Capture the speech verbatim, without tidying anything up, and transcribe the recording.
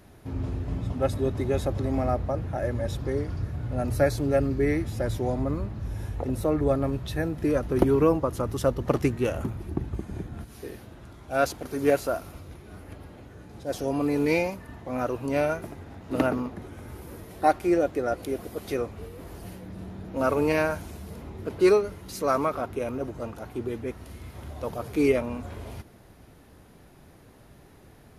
sebelas dua tiga satu lima delapan H M S P dengan size sembilan B, size woman, insole dua puluh enam sentimeter atau Euro empat satu satu per tiga. Oke. Nah, seperti biasa, size woman ini pengaruhnya dengan kaki laki-laki itu kecil. Pengaruhnya kecil selama kaki Anda bukan kaki bebek atau kaki yang